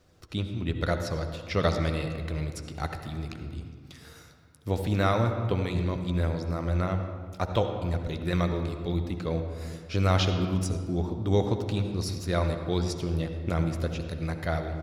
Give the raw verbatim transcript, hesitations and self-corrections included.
v kým bude pracovať čoraz menej ekonomicky aktívnych ľudí. Vo finále to mimo iného znamená, a to i napriek demagógii politikov, že naše budúce dôchodky so sociálnej poisťovne nám vystačia tak na kávu